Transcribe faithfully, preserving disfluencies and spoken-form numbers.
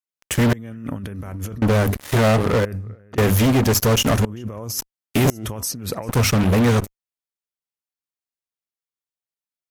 Tübingen und in Baden-Württemberg ja, äh, der Wiege des deutschen Automobilbaus ist trotzdem das Auto schon längere